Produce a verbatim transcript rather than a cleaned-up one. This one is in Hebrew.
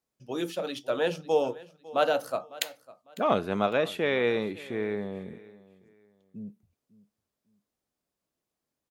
בו, אי אפשר להשתמש בו, מה דעתך? לא, זה מראה ש...